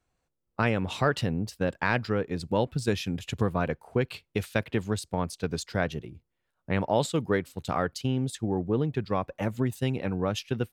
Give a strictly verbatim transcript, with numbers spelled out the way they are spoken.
I am heartened that ADRA is well positioned to provide a quick, effective response to this tragedy. I am also grateful to our teams who were willing to drop everything and rush to the